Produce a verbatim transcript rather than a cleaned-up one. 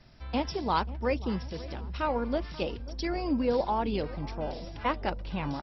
anti-lock braking system, power liftgate, steering wheel audio controls, backup camera,